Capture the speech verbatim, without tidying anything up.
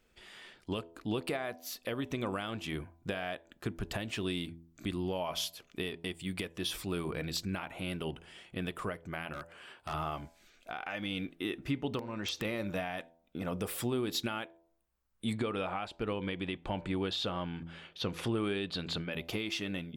Look, look at everything around you that could potentially be lost if you get this flu and it's not handled in the correct manner. Um, I mean, it, people don't understand that, you know, the flu, it's not, you go to the hospital, maybe they pump you with some some fluids and some medication, and